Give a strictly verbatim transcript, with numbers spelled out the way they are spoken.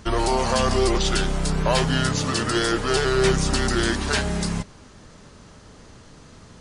You know how to shit. I'll get to that bed, to that cake.